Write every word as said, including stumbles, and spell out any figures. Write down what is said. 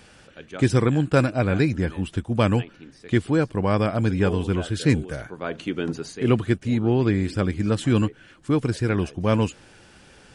que se remontan a la Ley de Ajuste Cubano, que fue aprobada a mediados de los sesenta. El objetivo de esta legislación fue ofrecer a los cubanos